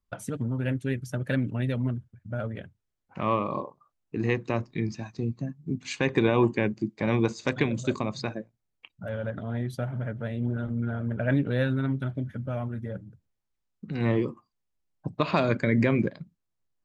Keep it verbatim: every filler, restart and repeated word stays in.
سيبك من هو بيغني تقول ايه، بس انا بتكلم الاغنيه دي عموما بحبها قوي يعني. اه، اللي هي بتاعت ساعتين مش فاكر أوي كانت الكلام، بس فاكر ايوه لا، الموسيقى نفسها يعني. ايوه لا الاغنيه دي بصراحه بحبها يعني، من, من, من الاغاني القليله اللي انا ممكن اكون بحبها عمرو دياب. أيوه، الصراحة كانت جامدة يعني.